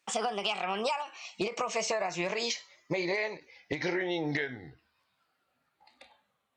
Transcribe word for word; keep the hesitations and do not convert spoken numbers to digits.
Seconde Guerre mondiale, il est professeur à Zurich, mais il est à Groningen.